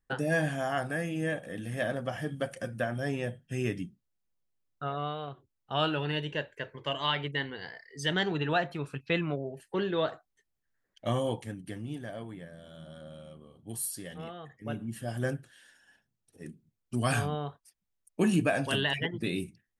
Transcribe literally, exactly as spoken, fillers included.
قداها عينيا، اللي هي انا بحبك قد عينيا، هي دي. اه اه، الاغنيه دي كانت كانت مطرقعه جدا زمان ودلوقتي وفي الفيلم وفي كل وقت. اه كانت جميلة قوي يا بص، يعني اه الأغاني ولا. دي فعلا وهم. اه قول لي بقى انت ولا اغاني. بتحب ايه؟